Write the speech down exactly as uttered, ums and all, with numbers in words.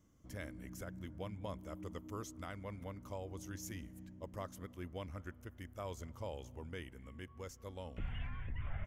ten, exactly one month after the first nine one one call was received, approximately one hundred fifty thousand calls were made in the Midwest alone.